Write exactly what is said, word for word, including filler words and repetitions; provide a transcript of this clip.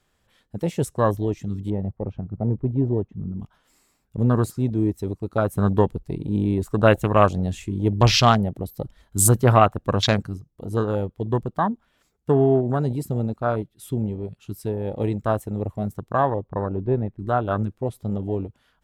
Не те, що склад злочину в діяннях Порошенка, там і подій злочину нема. Воно розслідується, викликається на допити і складається враження, що є бажання просто затягати Порошенка по допитам, то у мене дійсно виникають сумніви, що це орієнтація на верховенство права, права людини і так далі, а не просто на волю